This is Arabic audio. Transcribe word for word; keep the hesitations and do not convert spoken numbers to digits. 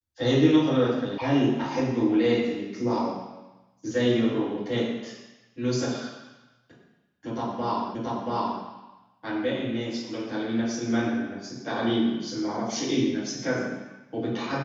فهي دي النقطة اللي بتكلم، هل أحب ولادي يطلعوا زي الروبوتات، نسخ مطبعة مطبعة عن باقي الناس، كلهم متعلمين نفس المنهج، نفس التعليم، نفس ما اعرفش ايه، نفس كذا، وبتحدد